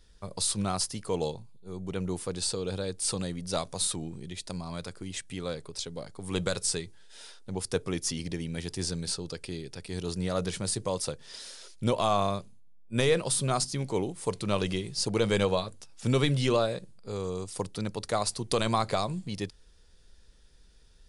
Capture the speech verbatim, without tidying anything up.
osmnácté kolo. Budeme doufat, že se odehraje co nejvíc zápasů, i když tam máme takový špíle, jako třeba jako v Liberci nebo v Teplicích, kde víme, že ty zimy jsou taky, taky hrozný, ale držme si palce. No a nejen osmnáctému kolu Fortuna ligy se budeme věnovat v novém díle uh, Fortuny podcastu To nemá kam. Vítejte.